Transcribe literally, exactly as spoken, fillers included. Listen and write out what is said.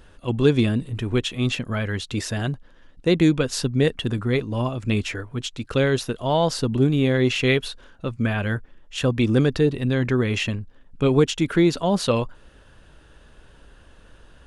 oblivion into which ancient writers descend, they do but submit to the great law of nature, which declares that all sublunary shapes of matter shall be limited in their duration, but which decrees also